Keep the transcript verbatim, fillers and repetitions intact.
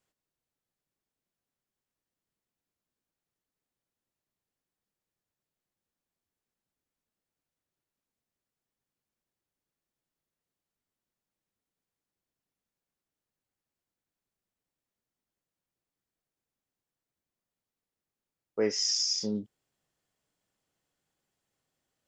Pues